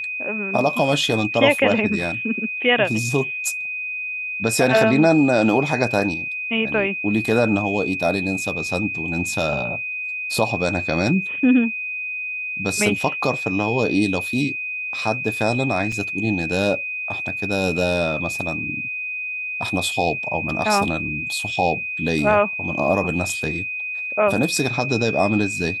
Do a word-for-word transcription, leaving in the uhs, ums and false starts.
أم، علاقة ماشية من فيها طرف واحد كلام. يعني. فيها رغي. بالظبط. بس يعني خلينا أم، ن- نقول حاجة تانية. ايه يعني طيب. قولي كده ان هو ايه، تعالي ننسى بسنت وننسى صاحب انا كمان. بس ماشي. نفكر في اللي هو ايه، لو في حد فعلا عايزة تقولي ان ده احنا كده، ده مثلا احنا صحاب او من اه. احسن الصحاب ليا اه. او من اقرب الناس ليا، اه. فنفسك الحد ده يبقى عامل ازاي؟